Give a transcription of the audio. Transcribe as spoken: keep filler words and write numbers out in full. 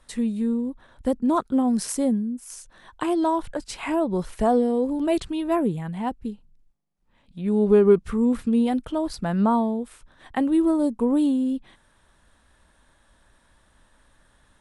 to you that not long since I loved a terrible fellow who made me very unhappy. You will reprove me and close my mouth, and we will agree